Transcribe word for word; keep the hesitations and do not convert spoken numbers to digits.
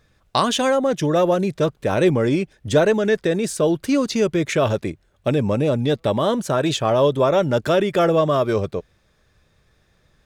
આ શાળામાં જોડાવાની તક ત્યારે મળી જ્યારે મને તેની સૌથી ઓછી અપેક્ષા હતી અને મને અન્ય તમામ સારી શાળાઓ દ્વારા નકારી કાઢવામાં આવ્યો હતો.